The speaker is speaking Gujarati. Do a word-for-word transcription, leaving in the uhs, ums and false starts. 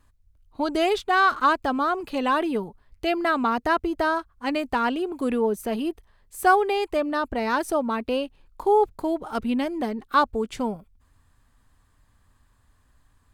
હું દેશના આ તમામ ખેલાડીઓ, તેમના માતાપિતા અને તાલીમ ગુરુઓ સહિત સૌને તેમના પ્રયાસો માટે ખૂબ ખૂબ અભિનંદન આપું છું.